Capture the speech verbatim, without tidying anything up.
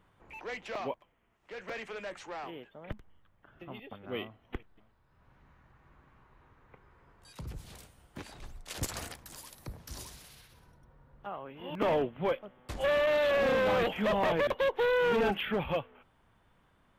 Great job. What? Get ready for the next round. Did you just wait? Oh, yeah. No, what? Oh, oh my god! Mantra!